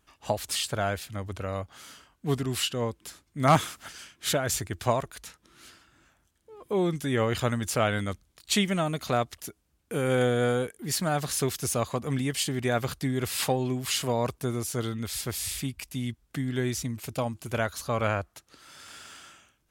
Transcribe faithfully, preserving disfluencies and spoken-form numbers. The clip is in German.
Haftstreifen oben dran, wo drauf steht, na, scheiße geparkt. Und ja, ich habe mit zwei noch die Scheiben angeklebt, äh, wie es mir einfach so auf der Sache hat. Am liebsten würde ich einfach die Türen voll aufschwarten, dass er eine verfickte Bühle in seinem verdammten Dreckskarren hat.